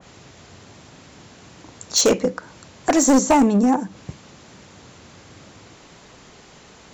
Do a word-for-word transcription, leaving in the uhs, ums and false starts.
чепик развязай меня